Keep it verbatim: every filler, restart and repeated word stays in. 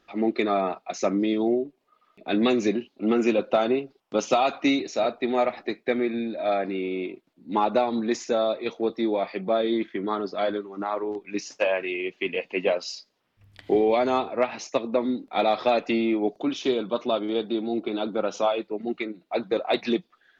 ممكن اسميه المنزل المنزل الثاني. بس سعادتي سعادتي ما راح تكتمل يعني ما دام لسه اخوتي واحبائي في مانوس ايلاند ونارو لسه يعني في الاحتجاز. وانا راح استخدم علاقاتي وكل شيء اللي بطلع بيدي ممكن اقدر اساعد وممكن اقدر اجلب